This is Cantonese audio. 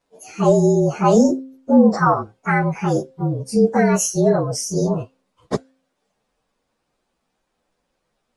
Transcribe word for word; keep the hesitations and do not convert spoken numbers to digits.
係喺觀塘，但係唔知巴士路線。